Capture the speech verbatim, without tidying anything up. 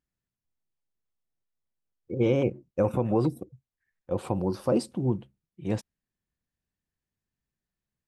É, é o famoso, é o famoso faz tudo. E